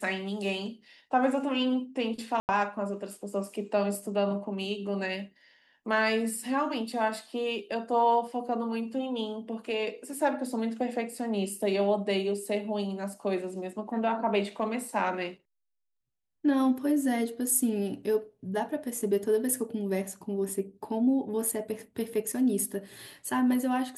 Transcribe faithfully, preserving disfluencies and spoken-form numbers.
em ninguém. Talvez eu também tente falar com as outras pessoas que estão estudando comigo, né? Mas realmente eu acho que eu tô focando muito em mim, porque você sabe que eu sou muito perfeccionista e eu odeio ser ruim nas coisas, mesmo quando eu acabei de começar, né? Não, pois é, tipo assim, eu dá pra perceber toda vez que eu converso com você como você é per- perfeccionista, sabe? Mas eu acho que